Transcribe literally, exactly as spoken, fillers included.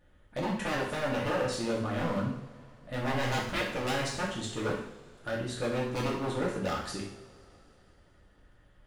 I didn't try to found a heresy of my own, and when I had put the last touches to it, I discovered that it was orthodoxy.